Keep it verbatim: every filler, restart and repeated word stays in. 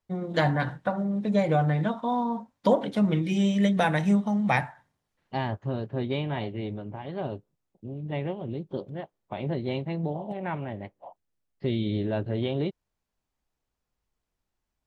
Ừ, Đà Nẵng trong cái giai đoạn này nó có tốt để cho mình đi lên Bà Nà Hills không bạn? À, thời thời gian này thì mình thấy là cũng đang rất là lý tưởng đấy, khoảng thời gian tháng bốn tháng năm này này thì là thời gian lý